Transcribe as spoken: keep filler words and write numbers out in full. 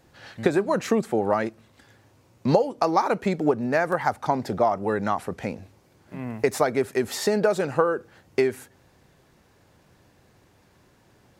Because if we're truthful, right, most, a lot of people would never have come to God were it not for pain. Mm. It's like if, if sin doesn't hurt, if